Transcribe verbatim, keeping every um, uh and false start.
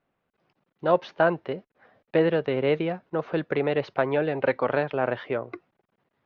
No obstante, Pedro de Heredia no fue el primer español en recorrer la región.